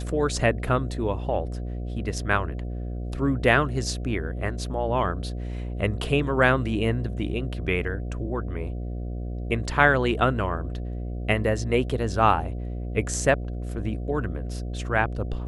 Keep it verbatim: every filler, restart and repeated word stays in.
force had come to a halt, he dismounted, threw down his spear and small arms, and came around the end of the incubator toward me, entirely unarmed and as naked as I, except for the ornaments strapped up